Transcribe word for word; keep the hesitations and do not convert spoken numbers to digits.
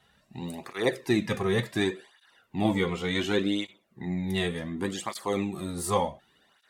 projekty i te projekty mówią, że jeżeli, nie wiem, będziesz miał swoją zoo